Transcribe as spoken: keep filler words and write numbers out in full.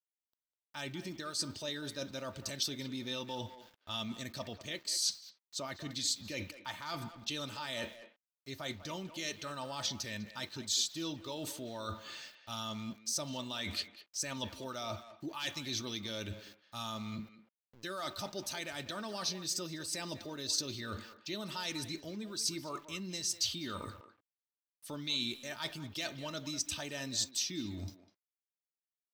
I do think there are some players that, that are potentially going to be available um, in a couple picks. So I could just, like, I have Jalen Hyatt. If I don't get Darnell Washington, I could still go for um, someone like Sam Laporta, who I think is really good. Um, there are a couple tight ends. Darnell Washington is still here. Sam Laporta is still here. Jalen Hyatt is the only receiver in this tier for me. I can get one of these tight ends too.